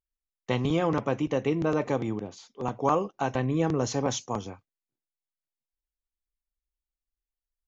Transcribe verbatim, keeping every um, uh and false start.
Tenia una petita tenda de queviures, la qual atenia amb la seva esposa.